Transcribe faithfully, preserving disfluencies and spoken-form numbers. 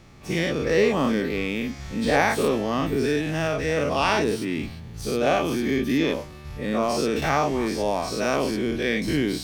ten with eight hundred games, and Jacksonville won because they didn't have their bye this week. So that was a good deal. And also the Cowboys lost, so that was a good thing too.